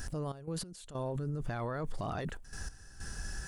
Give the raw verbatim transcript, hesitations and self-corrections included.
The line was installed and the power applied.